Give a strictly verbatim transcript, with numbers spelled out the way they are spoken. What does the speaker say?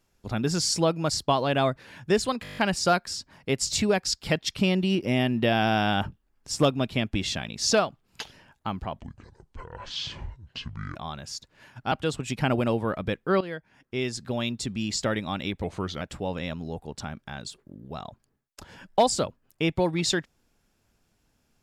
time. This is Slugma Spotlight Hour. This one kind of sucks. It's two X Catch Candy, and uh, Slugma can't be shiny. So I'm probably gonna pass, to be honest. Aptos, which we kind of went over a bit earlier, is going to be starting on April first at twelve A M local time as well. Also, April research